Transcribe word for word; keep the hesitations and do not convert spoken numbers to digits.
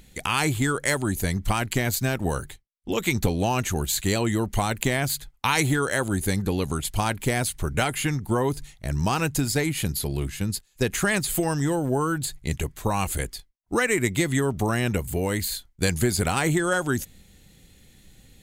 I Hear Everything Podcast Network. Looking to launch or scale your podcast? I Hear Everything delivers podcast production, growth, and monetization solutions that transform your words into profit. Ready to give your brand a voice? Then visit I Hear Everything.